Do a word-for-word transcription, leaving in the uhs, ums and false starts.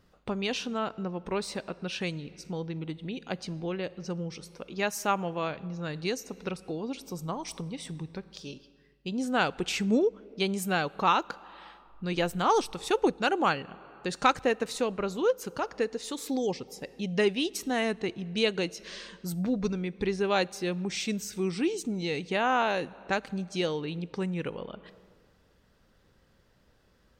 помешана на вопросе отношений с молодыми людьми, а тем более замужества. Я с самого, не знаю, детства, подросткового возраста знала, что мне все будет окей. Я не знаю почему, я не знаю как, но я знала, что все будет нормально. То есть как-то это все образуется, как-то это все сложится. И давить на это, и бегать с бубнами, призывать мужчин в свою жизнь я так не делала и не планировала.